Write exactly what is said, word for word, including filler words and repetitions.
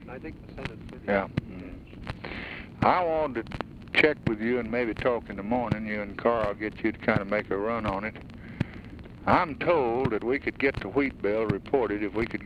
I think the Senate's pretty. Yeah. Mm-hmm. I wanted to check with you and maybe talk in the morning. You and Carl, get you to kind of make a run on it. I'm told that we could get the wheat bill reported if we could